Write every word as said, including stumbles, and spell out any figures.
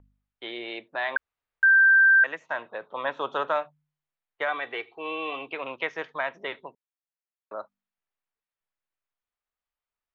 कि बैंक खालिस्तान पे, तो मैं सोच रहा था क्या मैं देखूं उनके उनके सिर्फ मैच देखूं।